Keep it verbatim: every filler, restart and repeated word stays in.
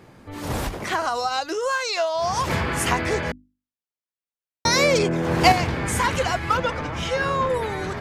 変わるわよ。さくえさくらももこヒュー